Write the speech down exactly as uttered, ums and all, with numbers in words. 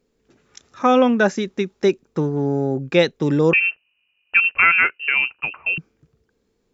How long does it take to get to Lorong